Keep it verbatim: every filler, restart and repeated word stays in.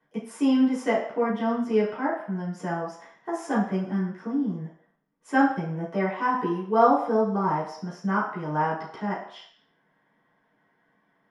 It seemed to set poor Jonesy apart from themselves as something unclean, something that their happy, well-filled lives must not be allowed to touch.